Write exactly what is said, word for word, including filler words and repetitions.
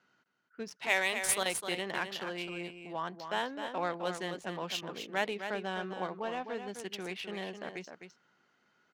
Whose parents, like, didn't actually want them or wasn't emotionally ready for them or whatever the situation is, every s